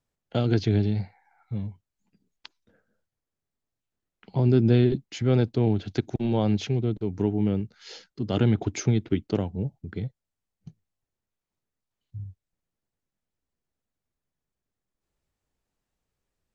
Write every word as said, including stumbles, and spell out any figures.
아, 그지, 그지. 어. 어, 근데 내 주변에 또 재택근무하는 친구들도 물어보면 또 나름의 고충이 또 있더라고, 그게.